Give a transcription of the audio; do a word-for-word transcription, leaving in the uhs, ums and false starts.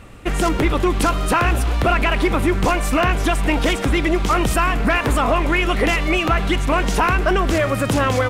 Some people through tough times, but I gotta keep a few punchlines just in case, cause even you unsigned rappers are hungry looking at me like it's lunchtime. I know there was a time where